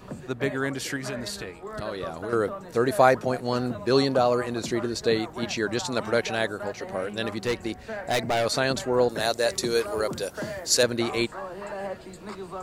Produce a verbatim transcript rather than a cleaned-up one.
the bigger industries in the state. Oh, yeah. We're a thirty-five point one billion dollars industry to the state each year, just in the production agriculture part. And then if you take the ag bioscience world and add that to it, we're up to seventy-eight